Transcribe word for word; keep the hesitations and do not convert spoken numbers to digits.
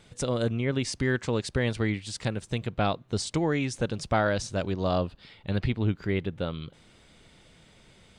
It's a nearly spiritual experience where you just kind of think about the stories that inspire us, that we love, and the people who created them.